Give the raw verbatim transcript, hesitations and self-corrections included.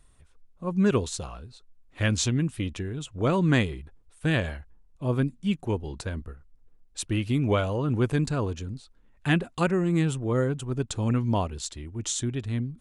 of middle size, handsome in features, well-made, fair, of an equable temper, speaking well and with intelligence, and uttering his words with a tone of modesty which suited him